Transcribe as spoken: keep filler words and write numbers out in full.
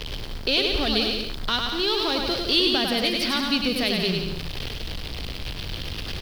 এর ফলে আপনিও হয়তো এই বাজারে ঝাঁপ দিতে চাইবেন।